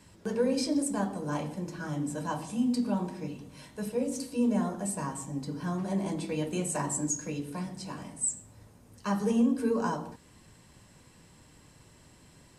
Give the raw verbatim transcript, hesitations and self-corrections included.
Liberation is about the life and times of Aveline de Grandpré, the first female assassin to helm an entry of the Assassin's Creed franchise. Aveline grew up